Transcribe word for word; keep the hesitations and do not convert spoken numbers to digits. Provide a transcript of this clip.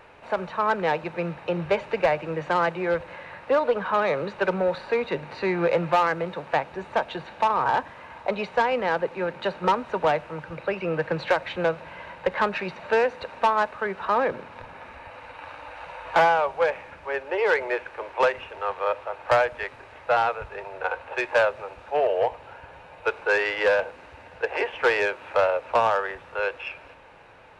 Some time now you've been investigating this idea of building homes that are more suited to environmental factors such as fire, and you say now that you're just months away from completing the construction of the country's first fireproof home. Uh, we're, we're nearing this completion of a, a project that started in uh, two thousand four, but the, uh, the history of uh, fire research